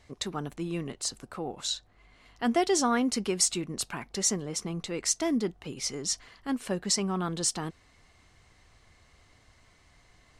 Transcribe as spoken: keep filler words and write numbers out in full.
to one of the units of the course, and they're designed to give students practice in listening to extended pieces and focusing on understanding.